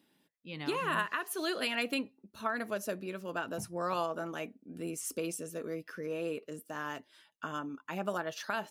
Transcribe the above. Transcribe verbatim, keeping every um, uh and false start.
you know? Yeah, absolutely. And I think part of what's so beautiful about this world and like these spaces that we create is that um, I have a lot of trust